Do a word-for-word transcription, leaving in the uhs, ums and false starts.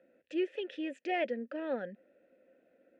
Do you think he is dead and gone?